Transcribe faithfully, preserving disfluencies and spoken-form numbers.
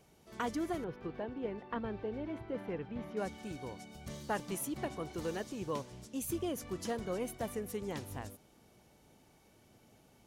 Ayúdanos tú también a mantener este servicio activo. Participa con tu donativo y sigue escuchando estas enseñanzas.